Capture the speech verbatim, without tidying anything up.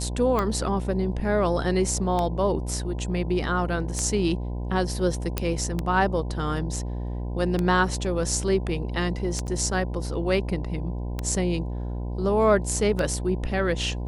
Storms often imperil any small boats which may be out on the sea, as was the case in Bible times, when the Master was sleeping and his disciples awakened him, saying, "Lord, save us, we perish."